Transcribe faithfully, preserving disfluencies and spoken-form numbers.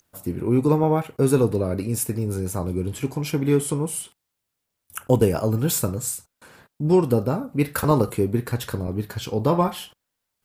diye bir uygulama var. Özel odalarda istediğiniz insanla görüntülü konuşabiliyorsunuz. Odaya alınırsanız burada da bir kanal akıyor. Birkaç kanal, birkaç oda var.